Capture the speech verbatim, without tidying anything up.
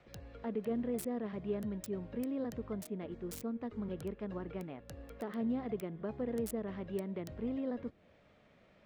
Adegan Reza Rahadian mencium Prilly Latukonsina itu sontak menggegerkan warganet. Tak hanya adegan baper Reza Rahadian dan Prilly Latukonsina,